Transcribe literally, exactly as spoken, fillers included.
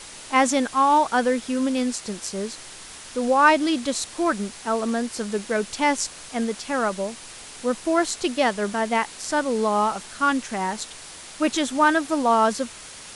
As in all other human instances, the widely discordant elements of the grotesque and the terrible were forced together by that subtle law of contrast which is one of the laws of